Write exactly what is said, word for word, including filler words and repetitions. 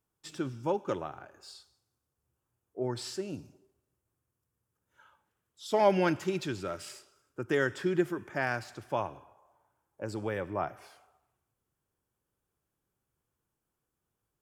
to vocalize or sing. Psalm one teaches us that there are two different paths to follow as a way of life.